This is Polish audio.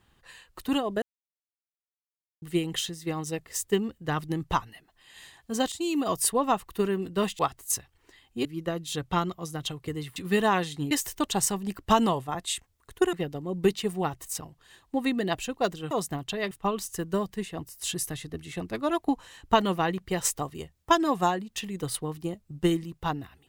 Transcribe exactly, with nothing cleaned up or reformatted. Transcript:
który obecnie ma większy związek z tym dawnym panem. Zacznijmy od słowa, w którym dość władcy. Widać, że pan oznaczał kiedyś wyraźnie. Jest to czasownik panować, który wiadomo bycie władcą. Mówimy na przykład, że oznacza, jak w Polsce do tysiąc trzysta siedemdziesiątego roku panowali Piastowie. Panowali, czyli dosłownie byli panami.